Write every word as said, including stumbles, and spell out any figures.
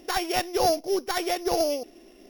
ใจเย็นอยู่กูใจเย็นอยู่